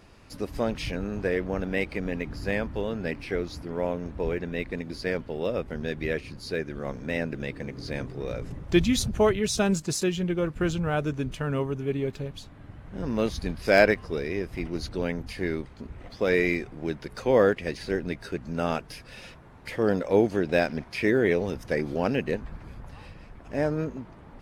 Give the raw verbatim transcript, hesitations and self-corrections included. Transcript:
The function, they want to make him an example, and they chose the wrong boy to make an example of, or maybe I should say the wrong man to make an example of. Did you support your son's decision to go to prison rather than turn over the videotapes? Well, most emphatically. If he was going to play with the court, I certainly could not turn over that material if they wanted it. And